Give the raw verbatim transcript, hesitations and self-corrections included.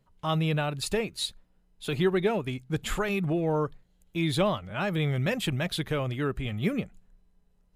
on the United States. So here we go. The, the trade war is on. And I haven't even mentioned Mexico and the European Union.